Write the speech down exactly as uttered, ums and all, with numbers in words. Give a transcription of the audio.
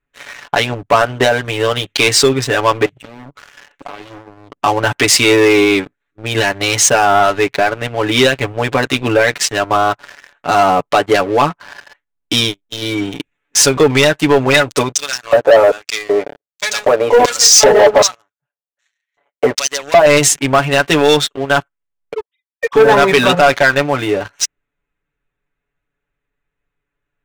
Hay un pan de almidón y queso que se llama mbejú. Hay un- a una especie de milanesa de carne molida que es muy particular que se llama ah, payaguá. Y, y son comidas tipo muy autóctonas nuestras que están ¿Cómo buenísimas. se Se llama? llama... El payaguá es, imagínate vos, una como Suena una muy pelota de fácil. carne molida.